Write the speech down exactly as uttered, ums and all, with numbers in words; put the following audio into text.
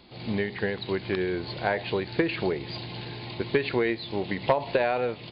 nutrients, which is actually fish waste. The fish waste will be pumped out of